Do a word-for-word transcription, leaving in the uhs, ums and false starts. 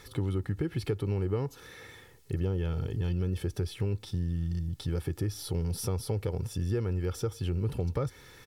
ce que vous occupez, puisqu'à Thonon-les-Bains, eh bien, il y a, y a une manifestation qui, qui va fêter son cinq cent quarante-sixième anniversaire, si je ne me trompe pas.